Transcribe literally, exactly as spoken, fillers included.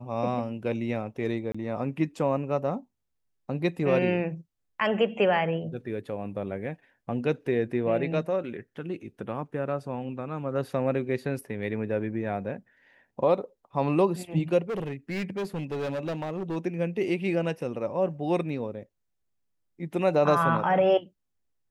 हाँ गलियां, तेरी गलियां, अंकित चौहान का था। अंकित तिवारी है। हम्म। अंकित तिवारी। अंकित तिवारी, चौहान तो अलग है। अंकित ति- तिवारी का हम्म। था, लिटरली इतना प्यारा सॉन्ग था ना, मतलब समर वेकेशंस थी मेरी, मुझे अभी भी याद है। और हम लोग हम्म। स्पीकर पे रिपीट पे सुनते थे, मतलब मान लो दो तीन घंटे एक ही गाना चल रहा है और बोर नहीं हो रहे, इतना ज्यादा हाँ, सुना और था। एक